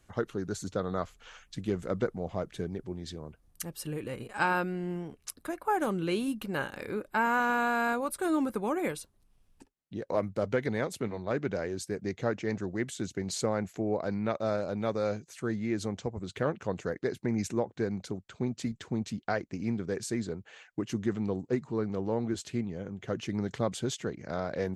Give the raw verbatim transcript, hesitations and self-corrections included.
hopefully this has done enough to give a bit more hope to Netball New Zealand. Absolutely. Um, quite quiet on league now. Uh, what's going on with the Warriors? Yeah, um, a big announcement on Labor Day is that their coach Andrew Webster has been signed for an, uh, another three years on top of his current contract. That's mean he's locked in until twenty twenty-eight, the end of that season, which will give him the equaling the longest tenure in coaching in the club's history. Uh, and